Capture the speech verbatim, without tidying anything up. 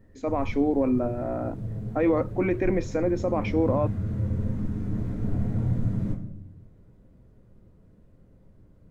سبع شهور ولا؟ ايوه كل ترم السنه دي سبع شهور اه.